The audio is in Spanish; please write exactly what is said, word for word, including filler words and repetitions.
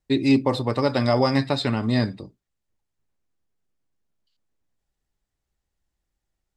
Y, y por supuesto que tenga buen estacionamiento.